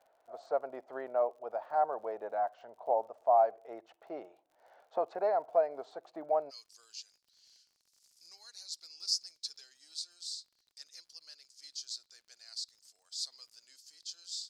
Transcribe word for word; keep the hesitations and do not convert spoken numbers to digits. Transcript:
A seventy-three note with a hammer-weighted action called the five H P. So today I'm playing the sixty-one note version. Nord has been listening to their users and implementing features that they've been asking for. Some of the new features